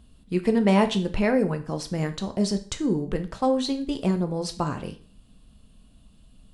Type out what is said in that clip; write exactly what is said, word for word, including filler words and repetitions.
You can imagine the periwinkle's mantle as a tube enclosing the animal's body.